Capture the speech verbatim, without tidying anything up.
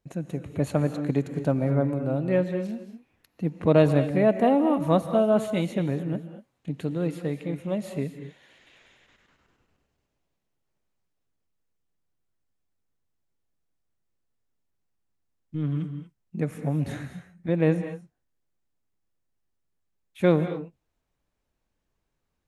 Então, tipo, o pensamento crítico também vai mudando e às vezes, tipo, por exemplo, e até o avanço da, da ciência mesmo, né? Tem tudo isso aí que influencia. Uhum. Deu fome. Beleza. Show.